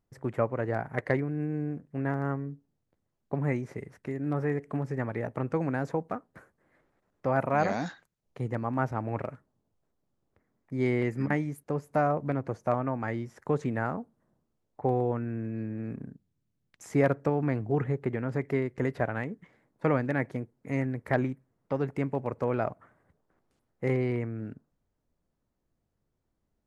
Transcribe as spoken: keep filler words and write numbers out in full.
escuchado por allá. Acá hay un, una, ¿cómo se dice? Es que no sé cómo se llamaría. De pronto como una sopa, toda rara, ¿Ya? que se llama mazamorra. Y es Mm. maíz tostado, bueno, tostado no, maíz cocinado con cierto menjurje que yo no sé qué, qué le echarán ahí. Eso lo venden aquí en, en Cali todo el tiempo por todo lado. Em,